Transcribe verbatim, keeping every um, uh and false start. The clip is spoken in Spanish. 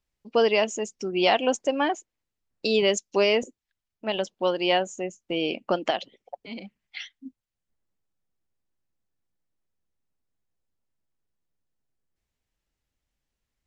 Podrías estudiar los temas y después me los podrías, este, contar.